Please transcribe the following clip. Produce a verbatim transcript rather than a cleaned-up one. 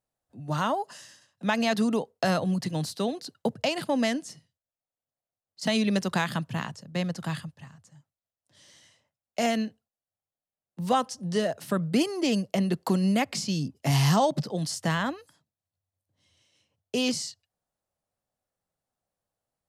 Wauw. Het maakt niet uit hoe de uh, ontmoeting ontstond. Op enig moment zijn jullie met elkaar gaan praten. Ben je met elkaar gaan praten. En wat de verbinding en de connectie helpt ontstaan, is